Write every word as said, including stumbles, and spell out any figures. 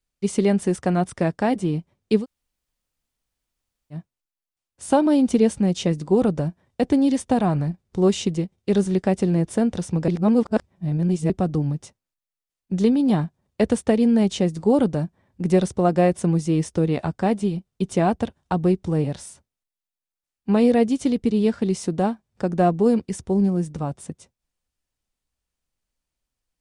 переселенцы из канадской Акадии и в... Самая интересная часть города – это не рестораны, площади и развлекательные центры с магазинами, нельзя подумать. Для меня это старинная часть города, где располагается музей истории Акадии и театр Abbey Players. Мои родители переехали сюда, когда обоим исполнилось двадцать.